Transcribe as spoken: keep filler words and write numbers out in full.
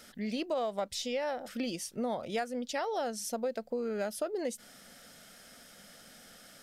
либо вообще флис. Но я замечала за собой такую особенность.